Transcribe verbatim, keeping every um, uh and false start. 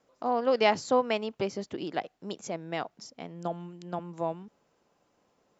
Oh look, there are so many places to eat like Mix and Melts and Nom Nom Vom